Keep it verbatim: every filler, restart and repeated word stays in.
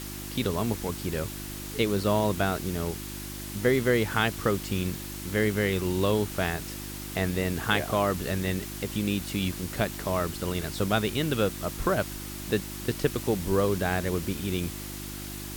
keto, long before keto, it was all about, you know, very, very high protein, very, very low fat, and then high yeah. carbs, and then if you need to, you can cut carbs to lean out. So by the end of a, a prep, the, the typical bro dieter would be eating